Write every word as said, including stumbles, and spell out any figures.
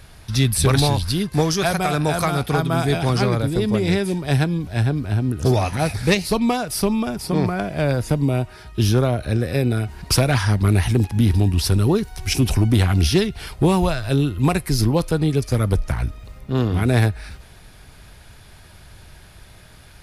جديد سيرمون موجود حتى على موقعنا ترو دبليو بوان جوهر اف ام. هذا اهم اهم اهم الاصلاحات. ثم ثم ثم آه ثم اجراء اللي انا بصراحه ما انا حلمت به منذ سنوات باش ندخلوا به عام الجاي، وهو المركز الوطني لاضطراب التعلم. معناها